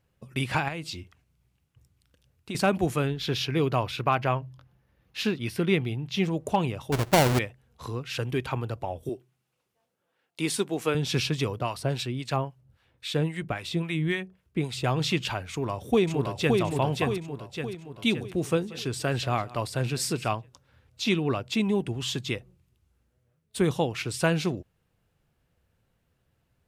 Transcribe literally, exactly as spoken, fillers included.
离开埃及。第三部分是十六到十八章，是以色列民进入旷野后的抱怨和神对他们的保护。第四部分是十九到三十一章，神与百姓立约，并详细阐述了会幕的建造方法。第五部分是三十二到三十四章，记录了金牛犊事件。最后是三十五